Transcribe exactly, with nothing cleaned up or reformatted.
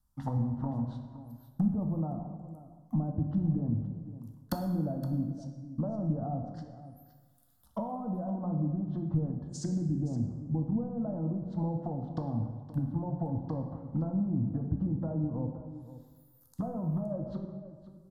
for the front. Put up on my pikin them. Find me like this. Lion dey ask. All the animals begin shake head, say no be them. But when lion reach small fox turn, the small fox stop. Na me, your pikin tie you up. Lion vex.